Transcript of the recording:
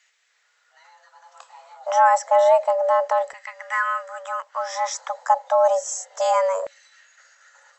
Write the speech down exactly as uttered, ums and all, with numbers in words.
Джой, скажи, когда только когда мы будем уже штукатурить стены.